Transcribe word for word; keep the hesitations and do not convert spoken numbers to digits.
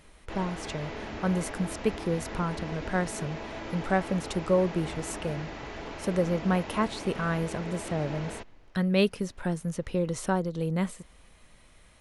plaster on this conspicuous part of her person in preference to Goldbeater's skin, so that it might catch the eyes of the servants and make his presence appear decidedly necessary.